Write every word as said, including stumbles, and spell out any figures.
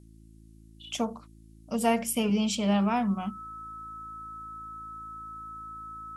Çok. Özellikle sevdiğin şeyler var mı?